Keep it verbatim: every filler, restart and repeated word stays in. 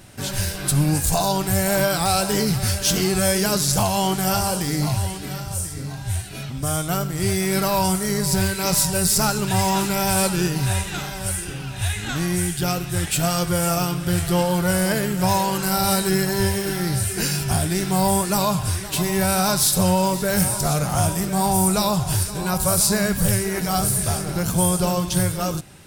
طوفان علی شیر یزدان علی منم ایرانی ز نسل سلمان علی میگرد کعبه هم به دور ایوان علی علی مولا کی از تو بهتر علی مولا نفس پیغمبر به خدا که قبض